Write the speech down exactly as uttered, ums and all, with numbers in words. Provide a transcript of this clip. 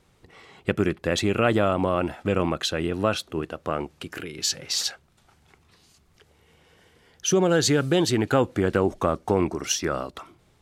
ja pyrittäisiin rajaamaan veronmaksajien vastuita pankkikriiseissä. Suomalaisia bensiinikauppiaita uhkaa konkurssiaalto.